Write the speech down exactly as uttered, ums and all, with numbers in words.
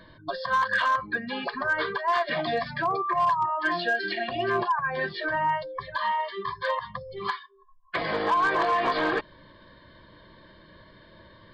A sock hop beneath my bed, a disco ball is just hanging by a thread. I like to